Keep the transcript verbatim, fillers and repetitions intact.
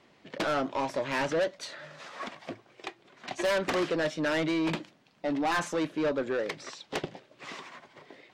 um, also has it. Sam Fleek in nineteen ninety. And lastly, Field of Dreams.